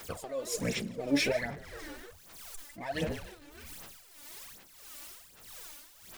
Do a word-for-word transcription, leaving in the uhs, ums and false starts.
خلاص ماشي ملوش رجعة. معلش